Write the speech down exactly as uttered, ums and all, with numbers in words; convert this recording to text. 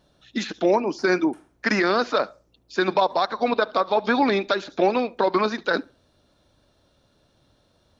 expondo, sendo criança, sendo babaca, como o deputado Valdo Virgulino, está expondo problemas internos.